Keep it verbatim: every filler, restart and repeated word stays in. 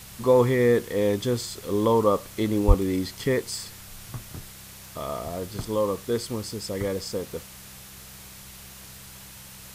go ahead and just load up any one of these kits. Uh, I just load up this one since I got it set to